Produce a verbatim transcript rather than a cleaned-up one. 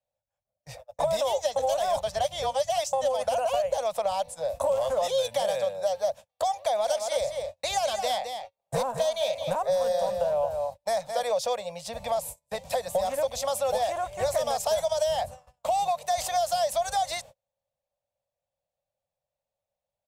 こういうのをよこしてラッキーよこして知ってもなんだろうその圧。いいからちょっと今回私リーダーなんで絶対に何分飛んだよねふたりを勝利に導きます。絶対ですね約束しますので皆様最後まで交互期待してください。それでは実